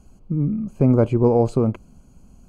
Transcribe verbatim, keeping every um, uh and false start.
thing that you will also